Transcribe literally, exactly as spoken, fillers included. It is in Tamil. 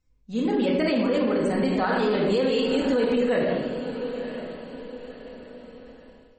இன்னும் எத்தனை முறை உங்களை சந்தித்தால் எங்கள் தேவையை தீர்த்து வைப்பீர்கள்?